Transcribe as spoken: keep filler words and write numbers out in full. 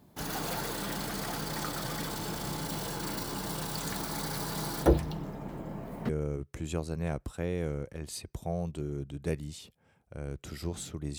Euh, plusieurs années après, euh, elle s'éprend de, de Dali, euh, toujours sous les